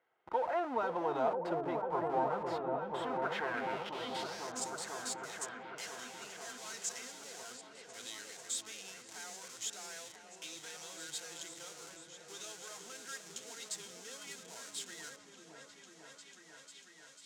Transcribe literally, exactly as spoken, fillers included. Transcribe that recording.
Well, and level it up to peak performance. Supercharged. Whether you're speed, power, or style, eBay Motors has you covered. With over one hundred twenty-two million parts for your